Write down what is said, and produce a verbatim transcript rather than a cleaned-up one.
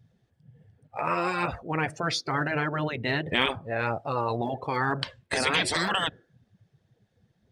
Uh, when I first started, I really did. Yeah. Yeah. Uh, low carb. Because it gets harder.